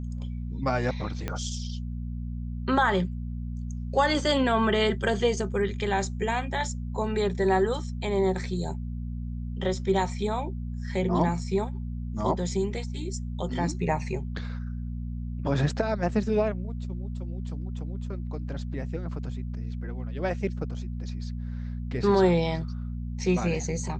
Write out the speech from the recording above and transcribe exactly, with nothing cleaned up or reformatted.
Vaya por Dios. Vale. ¿Cuál es el nombre del proceso por el que las plantas convierten la luz en energía? ¿Respiración, germinación, no, no. fotosíntesis o transpiración? Pues esta me haces dudar mucho, mucho, mucho, mucho, mucho con transpiración y fotosíntesis. Pero bueno, yo voy a decir fotosíntesis. Que es Muy esa. bien. Sí, vale. sí, es esa.